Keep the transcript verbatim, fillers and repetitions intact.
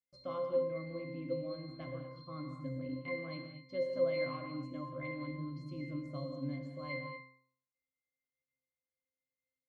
thoughts would normally be the ones that were constantly. And like, just to let your audience know, for anyone who sees themselves in this, like,